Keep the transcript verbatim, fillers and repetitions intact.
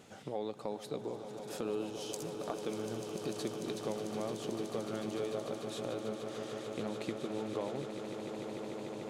roller coaster, but for us at the minute it's, a, it's going well, so we've got to enjoy that, like I said, and you know, keep the run going.